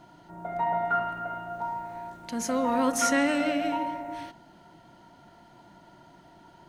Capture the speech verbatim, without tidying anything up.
Does the world say